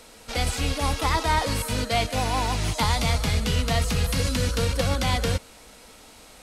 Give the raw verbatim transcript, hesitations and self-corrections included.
私がかばうすべてあなたには沈むことなど